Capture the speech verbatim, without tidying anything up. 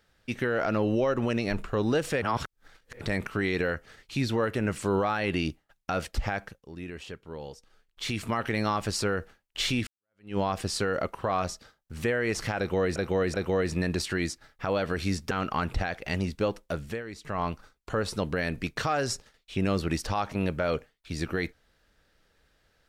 speaker, an award-winning and prolific content creator. He's worked in a variety of tech leadership roles. Chief Marketing Officer, Chief Revenue Officer across various categories, categories, categories and industries. However, he's down on tech and he's built a very strong personal brand because he knows what he's talking about. He's a great